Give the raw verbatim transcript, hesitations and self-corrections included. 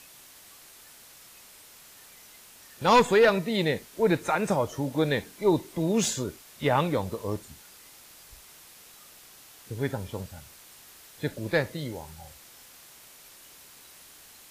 然后隋炀帝呢，为了斩草除根呢，又毒死杨勇的儿子，就非常凶残。所以古代帝王哦，